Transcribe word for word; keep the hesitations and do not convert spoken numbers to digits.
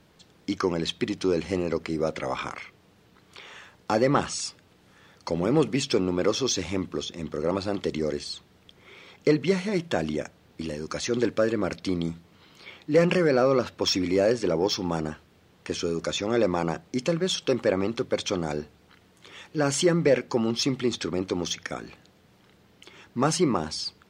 y con el espíritu del género que iba a trabajar. Además, como hemos visto en numerosos ejemplos en programas anteriores, el viaje a Italia y la educación del padre Martini le han revelado las posibilidades de la voz humana que su educación alemana y tal vez su temperamento personal la hacían ver como un simple instrumento musical. Más y más,